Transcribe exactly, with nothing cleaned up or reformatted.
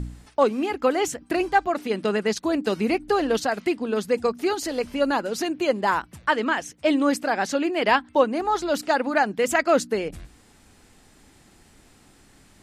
Hoy miércoles, treinta por ciento de descuento directo en los artículos de cocción seleccionados en tienda. Además, en nuestra gasolinera ponemos los carburantes a coste.